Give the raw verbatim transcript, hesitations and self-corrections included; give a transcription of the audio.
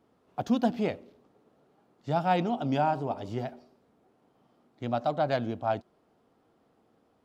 အထူးသဖြင့်ရာခိုင်နှုန်းအများစုကအရက်ဒီမှာတောက်တတဲ့လူတွေပါ